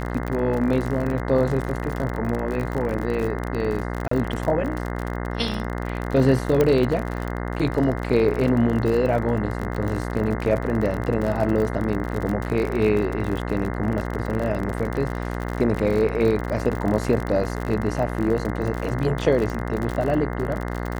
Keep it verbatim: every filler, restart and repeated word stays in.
tipo Maze Runner, todas estas que están como de joven, de, de adultos jóvenes. Mm. Entonces sobre ella, que como que en un mundo de dragones, entonces tienen que aprender a entrenarlos también, que como que eh, ellos tienen como unas personalidades muy fuertes, tienen que eh, hacer como ciertos eh, desafíos, entonces es bien chévere. Si te gusta la lectura,